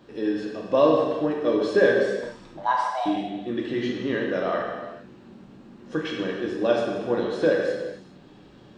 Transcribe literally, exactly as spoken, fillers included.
is above zero point zero six, that's the indication here that our friction rate is less than zero point zero six,